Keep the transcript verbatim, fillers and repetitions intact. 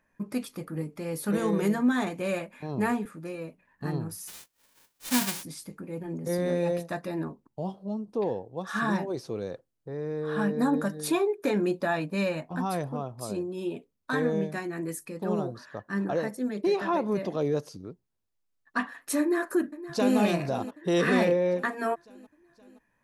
持ってきてくれて、それを目の前でうん、ナイフで、うあの、ん。サービスしてくれるんですよ。焼きえたての。ー、あ、本当。わ、すはい。ごい、それ。えはい。なんかチェーー、ン店みたいで、あちはいこちはいはい。にえあるみたー、いなんですけど、そうなんですか。あの、あれ、初めて食ティーハーべて、ブとかいうやつあ、じゃなくっじゃないんて、だ。へはい。あえ。の、